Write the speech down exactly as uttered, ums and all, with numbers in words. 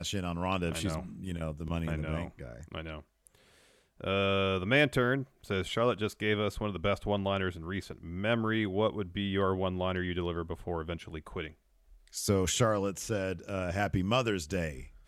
cash in on Rhonda if I she's, know. you know, the Money in I the know. Bank guy. I know. Uh, the Man Turn says, Charlotte just gave us one of the best one-liners in recent memory. What would be your one-liner you deliver before eventually quitting? So Charlotte said, uh, Happy Mother's Day.